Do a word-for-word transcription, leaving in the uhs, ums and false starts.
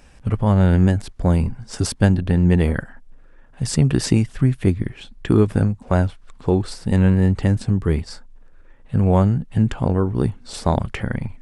but upon an immense plain, suspended in midair, I seemed to see three figures, two of them clasped close in an intense embrace, and one intolerably solitary.